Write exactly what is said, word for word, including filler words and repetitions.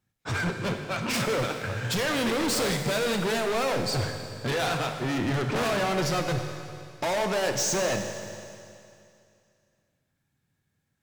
Jeremy Musso is better than Grant Wells. Yeah. You, you're probably onto something. All that said,